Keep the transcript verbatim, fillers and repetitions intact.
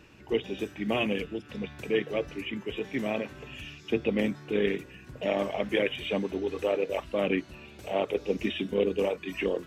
queste settimane, ultime tre, quattro, cinque settimane, certamente uh, abbiamo, ci siamo dovuti dare da affari uh, per tantissime ore durante i giorni.